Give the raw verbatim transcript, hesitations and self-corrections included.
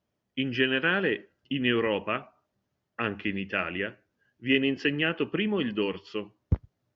In generale, in Europa, anche in Italia, viene insegnato primo il dorso.